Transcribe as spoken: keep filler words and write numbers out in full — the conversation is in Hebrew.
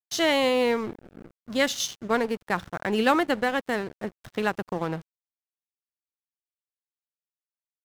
יש, בוא נגיד ככה, אני לא מדברת על, על תחילת הקורונה.